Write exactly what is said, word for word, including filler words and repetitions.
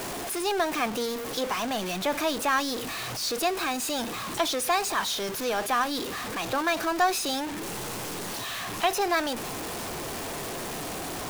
资金门槛低，一百美元就可以交易，时间弹性，二十三小时自由交易，买多卖空都行。而且纳米